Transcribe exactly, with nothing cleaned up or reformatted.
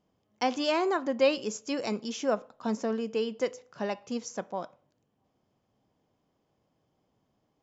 At the end of the day, it's still an issue of consolidated collective support.